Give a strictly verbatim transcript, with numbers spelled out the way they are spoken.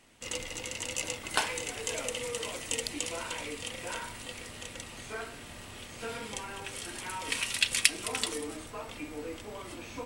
Seven miles an hour. And normally when I stop people, they pull under the shore.